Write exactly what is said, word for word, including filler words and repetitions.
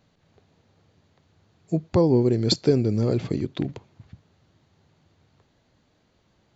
упал во время стенда на альфа youtube